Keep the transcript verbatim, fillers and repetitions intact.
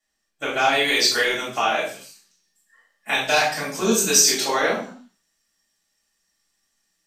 the value is greater than five. And that concludes this tutorial.